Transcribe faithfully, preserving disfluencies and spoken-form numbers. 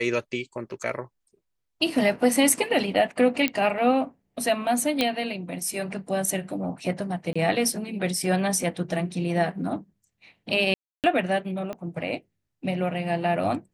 ido a ti con tu carro? Híjole, pues es que en realidad creo que el carro, o sea, más allá de la inversión que pueda ser como objeto material, es una inversión hacia tu tranquilidad, ¿no? La verdad no lo compré, me lo regalaron.